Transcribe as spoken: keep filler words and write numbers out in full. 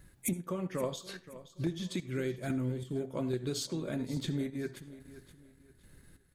In contrast, digitigrade animals walk on their distal and intermediate